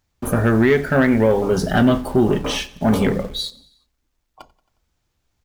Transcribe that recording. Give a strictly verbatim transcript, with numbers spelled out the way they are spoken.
for her recurring role as Emma Coolidge on Heroes.